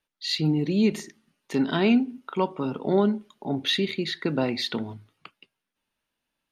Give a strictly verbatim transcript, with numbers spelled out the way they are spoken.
Syn ried tenein kloppe er oan om psychyske bystân.